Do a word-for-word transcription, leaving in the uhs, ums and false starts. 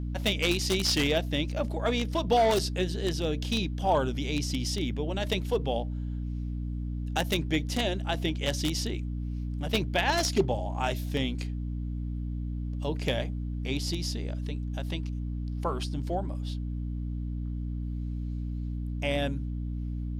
I think A C C, I think, of course, I mean, football is, is, is a key part of the A C C, but when I think football, I think Big Ten, I think S E C. I think basketball, I think, okay, A C C, I think, I think first and foremost. And